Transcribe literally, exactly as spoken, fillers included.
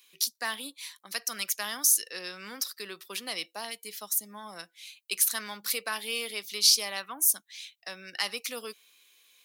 quittes Paris, en fait, ton expérience euh, montre que le projet n'avait pas été forcément euh, extrêmement préparé, réfléchi à l'avance. Euh, avec le recul,